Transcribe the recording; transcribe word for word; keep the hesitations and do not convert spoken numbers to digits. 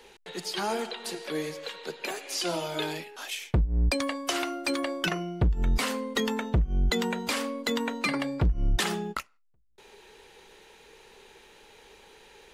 It's hard to breathe, but that's alright. Hush.